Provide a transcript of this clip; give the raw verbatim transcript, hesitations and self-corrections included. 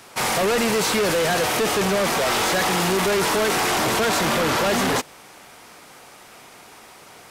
Already this year, they had a fifth in Norfolk, a second in Newburyport, a first in Point Pleasant,